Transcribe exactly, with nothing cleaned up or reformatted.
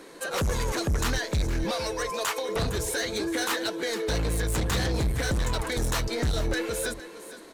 I really come for nothing. Mama raised no fool, I'm just saying. Cousin, I've been thugging since a youngin'. Cousin, I've been stacking hella paper since